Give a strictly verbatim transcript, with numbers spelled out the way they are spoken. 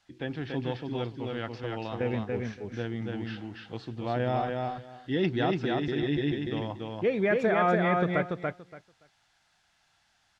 ten, čo išiel do fileru, toho, jak sa volá, Devin, Devin Bush. Devin Bush. Bush. To sú dvaja. Je ich viacej, je ich viacej, je ich viacej, ale nie je to tak.